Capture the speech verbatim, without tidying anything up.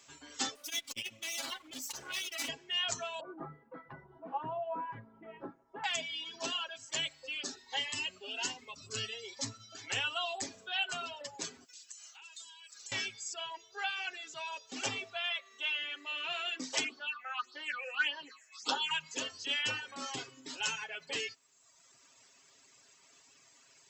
to keep me on the straight and narrow. Oh, I can't say what effect it had, but I'm a pretty mellow fellow. I might take some brownies or play backgammon, pick up my fiddle and start to jam a lot of big